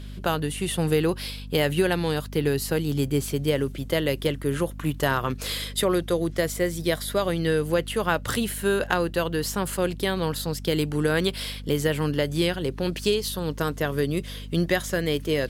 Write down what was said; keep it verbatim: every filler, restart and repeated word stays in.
par-dessus son vélo et a violemment heurté le sol. Il est décédé à l'hôpital quelques jours plus tard. Sur l'autoroute A seize, hier soir, une voiture a pris feu à hauteur de Saint-Folquin dans le sens Calais-Boulogne. Les agents de l'A D I R, les pompiers sont intervenus. Une personne a été